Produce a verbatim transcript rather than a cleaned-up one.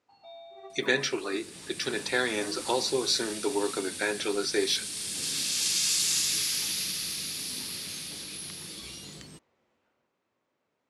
Eventually, the Trinitarians also assumed the work of evangelization.